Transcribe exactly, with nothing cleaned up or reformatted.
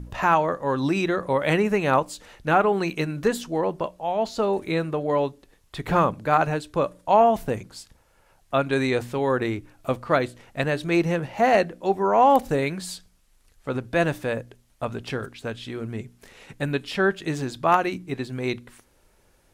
power or leader or anything else, not only in this world, but also in the world to come. God has put all things under the authority of Christ and has made him head over all things for the benefit of the church. That's you and me. And the church is his body. It is made